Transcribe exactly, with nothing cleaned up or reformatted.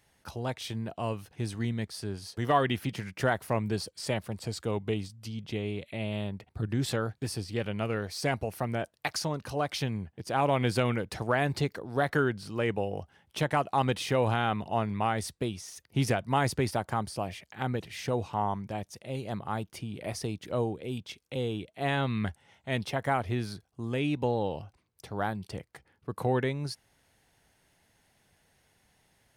collection of his remixes. We've already featured a track from this San Francisco-based D J and producer. This is yet another sample from that excellent collection. It's out on his own Tarantic Records label. Check out Amit Shoham on MySpace. He's at myspace.com slash Amit Shoham. That's A M I T S H O H A M. And check out his label, Tarantic Recordings.